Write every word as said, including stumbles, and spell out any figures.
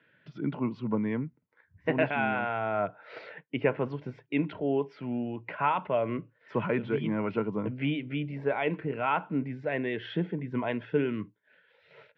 das Intro zu übernehmen. So ich habe versucht, das Intro zu kapern. Zu hijacken, wie, ja, was ich auch gesagt habe. Wie, wie diese einen Piraten, dieses eine Schiff in diesem einen Film.